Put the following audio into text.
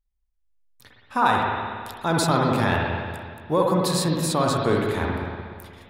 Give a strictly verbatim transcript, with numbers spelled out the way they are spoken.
Hi, I'm Simon Can. Welcome to Synthesizer Bootcamp.